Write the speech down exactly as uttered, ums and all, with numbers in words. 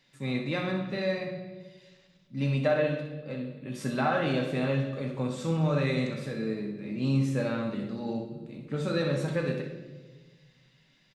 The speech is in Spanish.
Definitivamente limitar el, el- el celular y al final el, el consumo de, no sé, de, de Instagram, de YouTube, incluso de mensajes de, te-